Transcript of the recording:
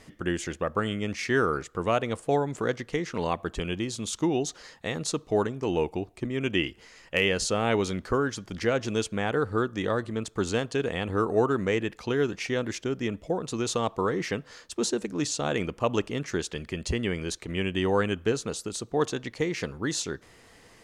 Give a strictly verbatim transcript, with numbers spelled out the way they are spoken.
producers by bringing in shearers, providing a forum for educational opportunities in schools, and supporting the local community. A S I was encouraged that the judge in this matter heard the arguments presented, and her order made it clear that she understood the importance of this operation, specifically citing the public interest in continuing this community-oriented business that supports education, research.